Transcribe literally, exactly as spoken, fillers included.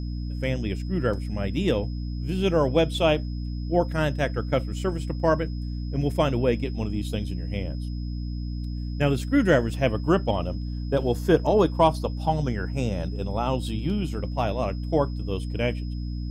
the family of screwdrivers from Ideal, visit our website or contact our customer service department, and we'll find a way to get one of these things in your hands. Now, the screwdrivers have a grip on them that will fit all the way across the palm of your hand and allows the user to apply a lot of torque to those connections.